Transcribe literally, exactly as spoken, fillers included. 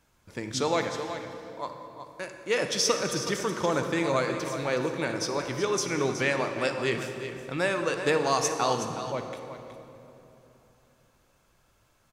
thing. So like, so like uh, yeah, just like, it's a different kind of thing, like a different way of looking at it. So like, if you're listening to a band like Let Live, and their their last album, like